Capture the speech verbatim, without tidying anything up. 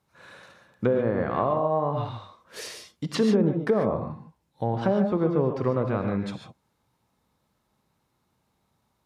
네, 아, 이쯤 되니까 어, 사연 속에서 드러나지 않은 저,